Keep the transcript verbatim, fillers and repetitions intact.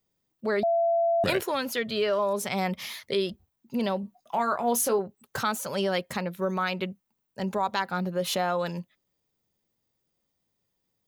where right. influencer deals, and they, you know, are also constantly like kind of reminded and brought back onto the show. And